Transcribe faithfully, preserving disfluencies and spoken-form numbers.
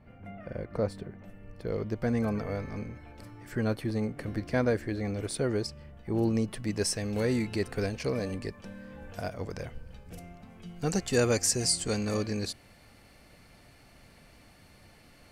uh, cluster. So depending on, on, on if you're not using Compute Canada, if you're using another service, it will need to be the same way. You get credential and you get uh, over there. Now that you have access to a node in the